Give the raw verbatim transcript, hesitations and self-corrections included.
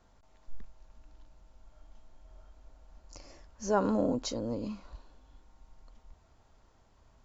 замученный